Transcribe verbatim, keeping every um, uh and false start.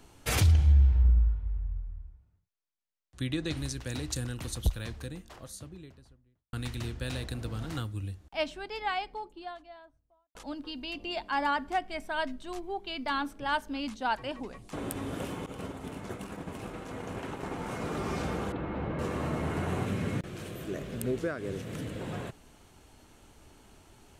Video देखने से पहले चैनल को सब्सक्राइब करें और सभी लेटेस्ट अपडेट पाने के लिए बेल आइकन दबाना ना भूलें। ऐश्वर्या राय को किया गया स्पॉट उनकी बेटी आराध्या के साथ जुहू के डांस क्लास में जाते हुए। मुंह पे आ गया।